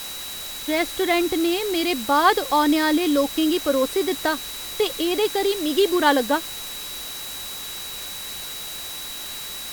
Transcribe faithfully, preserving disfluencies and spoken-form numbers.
Restaurant ने मेरे बाद औने आह्‌ले लोकें गी परोसी दित्ता ते एह्दे करी मिगी बुरा लग्गा।